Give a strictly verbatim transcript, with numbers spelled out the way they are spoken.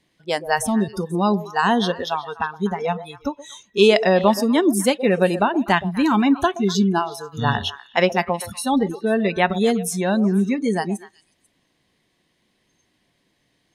organisation de tournois au village. J'en reparlerai d'ailleurs bientôt. Et euh, bon, Sonia me disait que le volleyball est arrivé en même temps que le gymnase au village, avec la construction de l'école Gabrielle Dionne au milieu des années